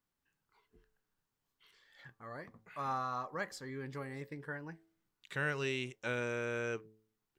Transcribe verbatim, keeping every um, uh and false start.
All right. Uh, Rex, are you enjoying anything currently? Currently, uh,